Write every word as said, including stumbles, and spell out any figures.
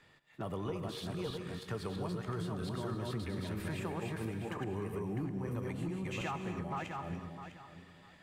Now, the latest news tells of one person has gone missing during an official opening tour of a new wing of a huge shopping mall.